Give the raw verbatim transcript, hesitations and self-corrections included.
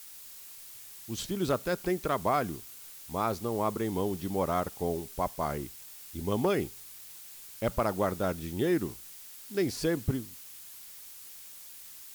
Os filhos até têm trabalho, mas não abrem mão de morar com papai e mamãe. É para guardar dinheiro? Nem sempre